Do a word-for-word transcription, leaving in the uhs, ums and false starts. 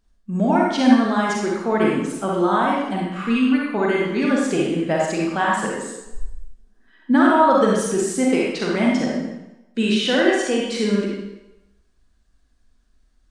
More generalized recordings of live and pre-recorded real estate investing classes. Not all of them specific to Renton. Be sure to stay tuned